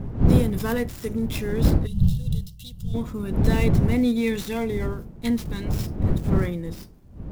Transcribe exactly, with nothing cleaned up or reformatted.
The invalid signatures included people who had died many years earlier, infants and foreigners.